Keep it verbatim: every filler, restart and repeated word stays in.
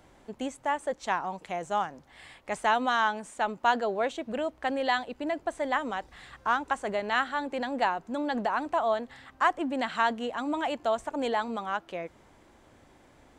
Artista sa Chaong, Quezon. Kasama ang Sampaga Worship Group, kanilang ipinagpasalamat ang kasaganahang tinanggap nung nagdaang taon at ibinahagi ang mga ito sa kanilang mga care.